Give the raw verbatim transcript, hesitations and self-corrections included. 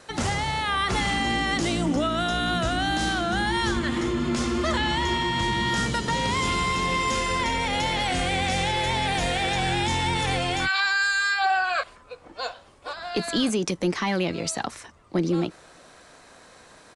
It's easy to think highly of yourself when you make